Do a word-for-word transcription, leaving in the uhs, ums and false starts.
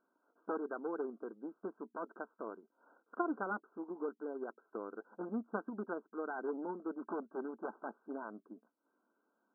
Storie d'amore e interviste su Podcast Story. Scarica l'app su Google Play App Store e inizia subito a esplorare un mondo di contenuti affascinanti.